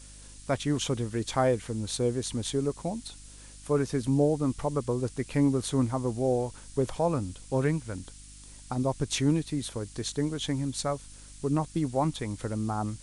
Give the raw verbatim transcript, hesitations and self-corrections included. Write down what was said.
that you should have retired from the service, Monsieur le Comte, for it is more than probable that the king will soon have a war with Holland or England, and opportunities for distinguishing himself would not be wanting for a man